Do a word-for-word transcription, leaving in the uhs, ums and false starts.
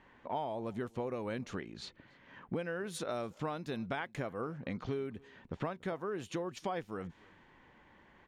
all of your photo entries. Winners of front and back cover include the front cover is George Pfeiffer of